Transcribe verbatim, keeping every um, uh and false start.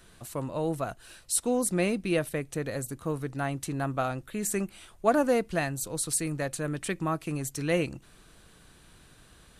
from over. Schools may be affected as the COVID nineteen number are increasing. What are their plans? Also seeing that uh, matric marking is delaying.